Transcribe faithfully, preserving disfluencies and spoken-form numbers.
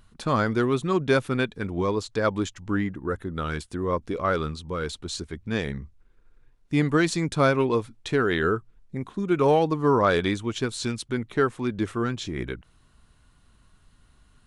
time, there was no definite and well-established breed recognized throughout the islands by a specific name. The embracing title of terrier included all the varieties which have since been carefully differentiated.